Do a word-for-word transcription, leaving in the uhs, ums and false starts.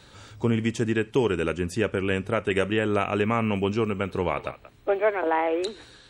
Con il vice direttore dell'Agenzia per le Entrate Gabriella Alemanno, buongiorno e ben trovata. Buongiorno a lei.